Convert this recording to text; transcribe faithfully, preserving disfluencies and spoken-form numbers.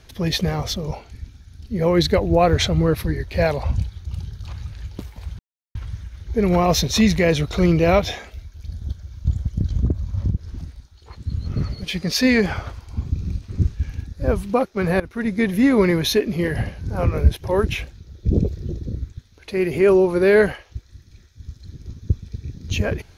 place now, so you always got water somewhere for your cattle. Been a while since these guys were cleaned out, but you can see Ev Buckman had a pretty good view when he was sitting here out on his porch. Potato Hill over there. Chet